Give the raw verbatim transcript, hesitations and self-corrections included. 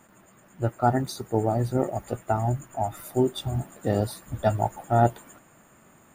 The current supervisor of the Town of Fulton is Democrat